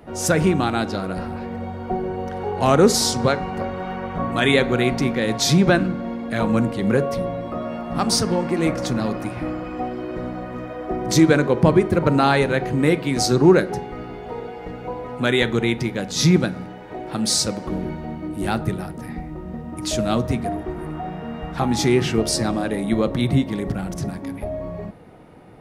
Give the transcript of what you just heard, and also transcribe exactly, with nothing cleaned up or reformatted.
सही माना जा रहा है। और उस वक्त मरिया गोरेटी का जीवन एवं उनकी मृत्यु हम सबों के लिए एक चुनौती है। जीवन को पवित्र बनाए रखने की जरूरत मरिया गोरेटी का जीवन हम सबको याद दिलाते हैं, एक चुनौती के रूप में। हम विशेष रूप से हमारे युवा पीढ़ी के लिए प्रार्थना करें।